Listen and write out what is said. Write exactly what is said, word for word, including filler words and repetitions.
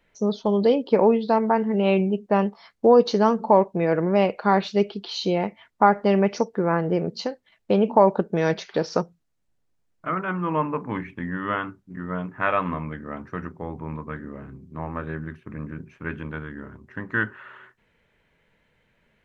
sonu değil ki. O yüzden ben hani evlilikten bu açıdan korkmuyorum ve karşıdaki kişiye, partnerime çok güvendiğim için beni korkutmuyor açıkçası. Önemli olan da bu işte güven, güven, her anlamda güven. Çocuk olduğunda da güven, normal evlilik sürüncü, sürecinde de güven. Çünkü